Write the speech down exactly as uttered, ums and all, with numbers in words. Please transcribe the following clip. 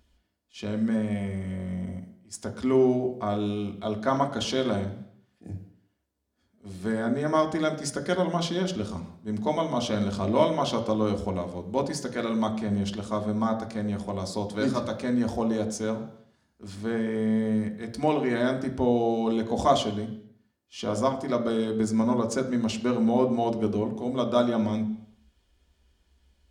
שהם הסתכלו על, על כמה קשה להם, ואני אמרתי להם, תסתכל על מה שיש לך, במקום על מה שאין לך, לא על מה שאתה לא יכול לעבוד. בוא תסתכל על מה כן יש לך, ומה אתה כן יכול לעשות, ואיך אתה כן יכול לייצר. ואתמול ראיינתי פה לקוחה שלי, שעזרתי לה בזמנו לצאת ממשבר מאוד מאוד גדול, קוראים לה דליה מן.